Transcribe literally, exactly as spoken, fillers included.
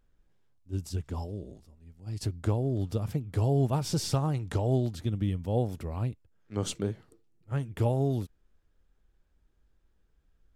There's a gold on the way to gold. I think gold, that's a sign gold's going to be involved, right? Must be. I think gold.